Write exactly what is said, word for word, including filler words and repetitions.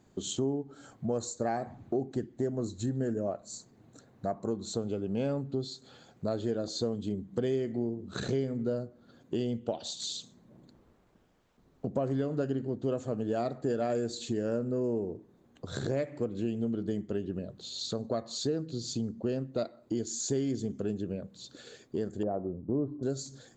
do Sul mostrar o que temos de melhores na produção de alimentos, na geração de emprego, renda e impostos. O pavilhão da agricultura familiar terá este ano recorde em número de empreendimentos. São quatrocentos e cinquenta e seis empreendimentos, entre agroindústrias